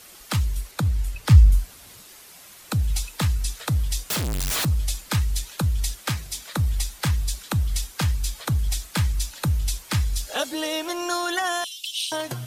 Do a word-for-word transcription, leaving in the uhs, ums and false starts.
قبل منه لا